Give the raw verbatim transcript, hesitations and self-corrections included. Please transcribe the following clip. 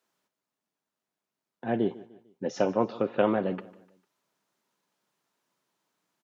Allez, la servante referma la